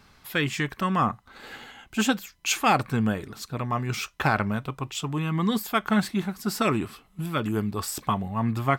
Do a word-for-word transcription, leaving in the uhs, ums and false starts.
w fejsie kto ma. Przyszedł czwarty mail. Skoro mam już karmę, to potrzebuję mnóstwa końskich akcesoriów. Wywaliłem do spamu. Mam dwa